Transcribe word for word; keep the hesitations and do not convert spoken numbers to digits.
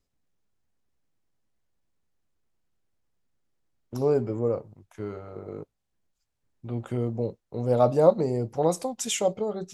Ouais, ben voilà. Donc, euh, donc euh, bon, on verra bien. Mais pour l'instant, tu sais, je suis un peu arrêté